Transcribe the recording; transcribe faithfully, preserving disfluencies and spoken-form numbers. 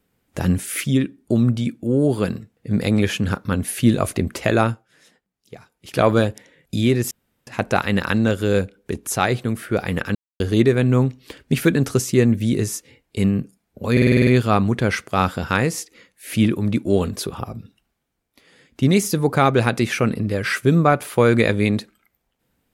Dann viel um die Ohren. Im Englischen hat man viel auf dem Teller. Ja, ich glaube, jedes hat da eine andere Bezeichnung für eine andere Redewendung. Mich würde interessieren, wie es in eurer Muttersprache heißt, viel um die Ohren zu haben. Die nächste Vokabel hatte ich schon in der Schwimmbadfolge erwähnt.